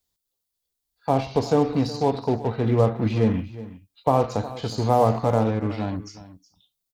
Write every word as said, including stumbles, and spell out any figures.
Twarz posępnie słodką pochyliła ku ziemi, w palcach przesuwała korale różańca.